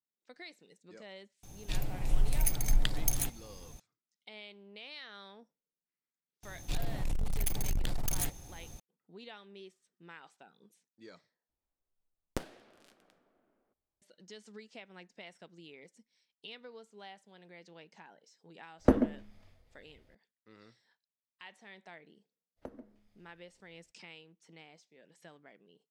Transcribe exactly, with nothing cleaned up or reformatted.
for Christmas because, yep. you know, I started going to y'all. Big love. And now, for us, we just make it a part, like, we don't miss milestones. Yeah. Just recapping, like, the past couple of years. Amber was the last one to graduate college. We all showed up for Amber. Mm-hmm. I turned thirty. My best friends came to Nashville to celebrate me.